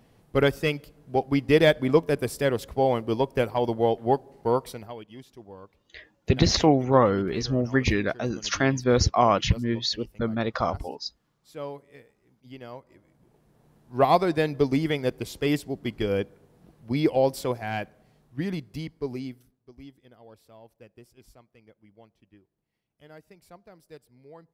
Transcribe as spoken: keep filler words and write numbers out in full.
But I think what we did at, we looked at the status quo and we looked at how the world work, works and how it used to work. The distal row is more rigid as its transverse arch moves with the metacarpals. So, you know, rather than believing that the space will be good, we also had really deep belief, belief in ourselves that this is something that we want to do. And I think sometimes that's more